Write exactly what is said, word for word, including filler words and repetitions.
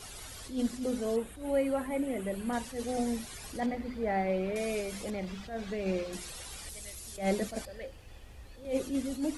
Incluso sube y baja el nivel del mar según las necesidades enérgicas de, de energía del departamento. Y, y eso es muy